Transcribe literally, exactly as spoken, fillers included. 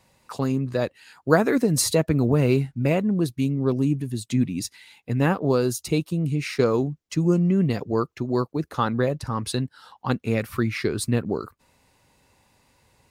claimed that rather than stepping away, Madden was being relieved of his duties, and that was taking his show to a new network to work with Conrad Thompson on ad-free shows network.